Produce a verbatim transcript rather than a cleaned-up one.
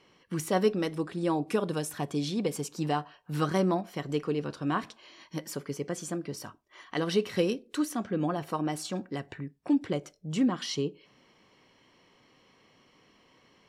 Vous savez que mettre vos clients au cœur de votre stratégie, ben c'est ce qui va vraiment faire décoller votre marque, sauf que c'est pas si simple que ça. Alors j'ai créé tout simplement la formation la plus complète du marché.